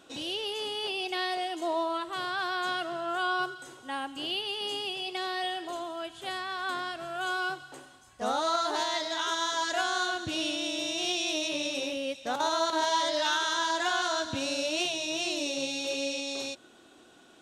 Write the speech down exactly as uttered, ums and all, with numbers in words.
دين المحرم نبينا المشرف طه العربي طه العربي